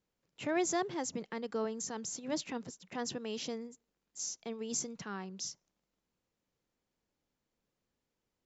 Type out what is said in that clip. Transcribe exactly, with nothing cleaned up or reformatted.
Tourism has been undergoing some serious trans- transformations in recent times.